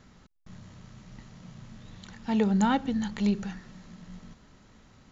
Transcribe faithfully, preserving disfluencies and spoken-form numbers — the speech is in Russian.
алена апина клипы